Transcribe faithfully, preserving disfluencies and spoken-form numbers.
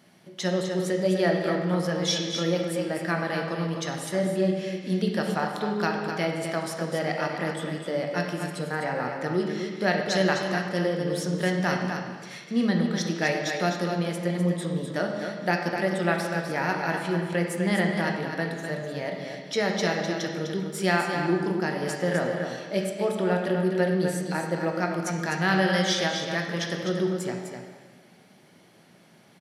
Celor spuse de el, prognozele și proiecțiile Camerei Economice a Serbiei indică faptul că ar putea exista o scădere a prețului de achiziționare a laptelui, deoarece lactatele nu sunt rentabile. Nimeni nu câștigă aici, toată lumea este nemulțumită. Dacă prețul ar scădea, ar fi un preț nerentabil pentru fermier, ceea ce ar duce producția, lucru care este rău. Exportul ar trebui permis, ar debloca puțin canalele și ar putea crește producția.